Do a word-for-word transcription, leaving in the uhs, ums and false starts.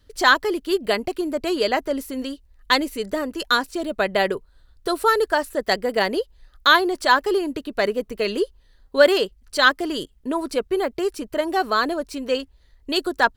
చాకలికి గంటకిందటే ఎలా తెలిసింది? అని సిద్ధాంతి ఆశ్చర్యపడ్డాడు. తుఫాను కాస్త తగ్గగానే ఆయన చాకలి ఇంటికి పరుగెత్తుకెళ్ళి ఒరే చాకలీ నువ్వు చెప్పినట్టే చిత్రంగా వాన వచ్చిందే నీకు తప్ప